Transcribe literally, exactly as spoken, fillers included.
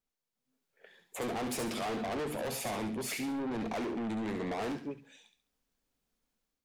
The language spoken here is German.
Von einem zentralen Bahnhof aus fahren Buslinien in alle umliegenden Gemeinden.